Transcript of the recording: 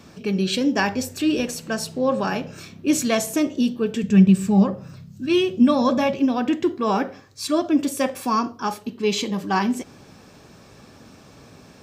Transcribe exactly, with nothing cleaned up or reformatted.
condition, that is three x plus four y is less than equal to twenty-four, we know that in order to plot slope-intercept form of equation of lines,